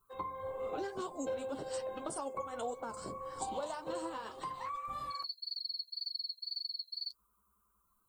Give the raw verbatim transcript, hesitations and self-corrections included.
Wala nga akong uling. Nabasa ko kumain na utak. Wala nga.